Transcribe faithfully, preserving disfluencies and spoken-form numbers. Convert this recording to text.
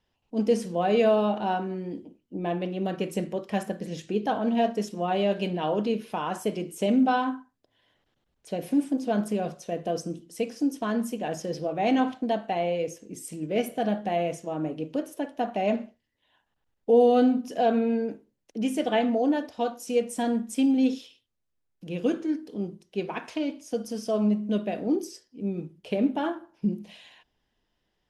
Und das war ja, ähm, ich meine, wenn jemand jetzt den Podcast ein bisschen später anhört, das war ja genau die Phase Dezember zweitausendfünfundzwanzig auf zweitausendsechsundzwanzig. Also es war Weihnachten dabei, es ist Silvester dabei, es war mein Geburtstag dabei. Und ähm, diese drei Monate hat sie jetzt dann ziemlich gerüttelt und gewackelt, sozusagen nicht nur bei uns im Camper,